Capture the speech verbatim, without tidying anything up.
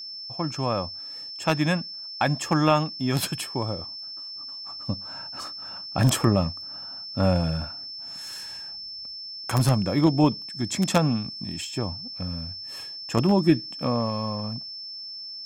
헐 좋아요. 차디는 안촐랑이어서 좋아요. 안촐랑. 에. 감사합니다. 이거 뭐 그 칭찬이시죠? 에. 저도 뭐 이렇게 어,